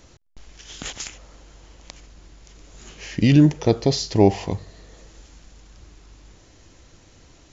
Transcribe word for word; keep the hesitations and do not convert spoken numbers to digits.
фильм катастрофа